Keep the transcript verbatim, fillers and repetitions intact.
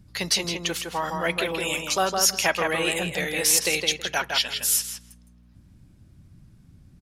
continued to perform regularly in clubs, cabaret, and various stage productions.